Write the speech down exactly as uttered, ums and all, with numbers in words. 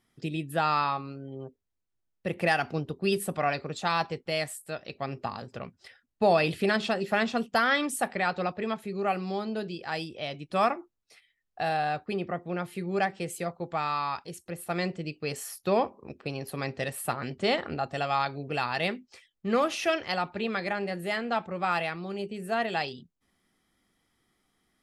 utilizza mh, per creare appunto quiz, parole crociate, test e quant'altro. Poi il Financial, il Financial Times ha creato la prima figura al mondo di A I Editor, uh, quindi proprio una figura che si occupa espressamente di questo, quindi insomma interessante, andatela a googlare. Notion è la prima grande azienda a provare a monetizzare l'A I.